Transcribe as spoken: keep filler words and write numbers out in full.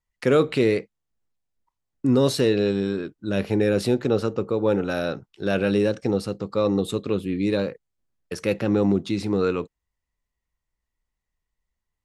Creo que, no sé, el- la generación que nos ha tocado, bueno, la, la realidad que nos ha tocado a nosotros vivir, a- es que ha cambiado muchísimo de lo